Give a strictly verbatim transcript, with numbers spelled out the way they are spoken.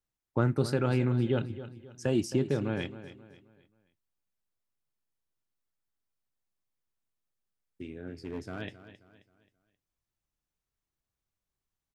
¿Cuántos ceros hay en un millón? ¿Seis, siete o nueve? Sí, a ver si le sabe.